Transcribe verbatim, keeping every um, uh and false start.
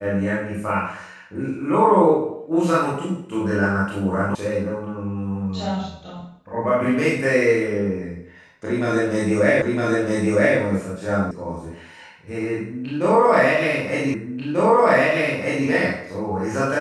di anni fa, l- loro usano tutto della natura, no? Cioè, non- Certo. probabilmente prima del Medioevo che facciamo cose. E loro è, è di- loro è, è diverso,